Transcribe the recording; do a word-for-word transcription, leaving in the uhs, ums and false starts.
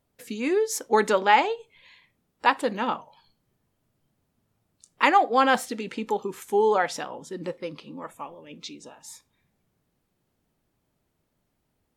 refuse or delay, that's a no. I don't want us to be people who fool ourselves into thinking we're following Jesus.